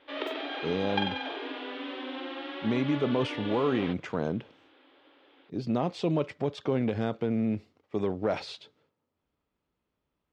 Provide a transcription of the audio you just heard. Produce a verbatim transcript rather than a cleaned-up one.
And maybe the most worrying trend is not so much what's going to happen for the rest